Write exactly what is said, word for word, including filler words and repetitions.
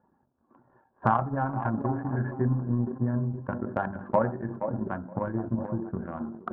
Fabian kann so viele Stimmen imitieren, dass es seine Freude ist, ihm beim Vorlesen zuzuhören.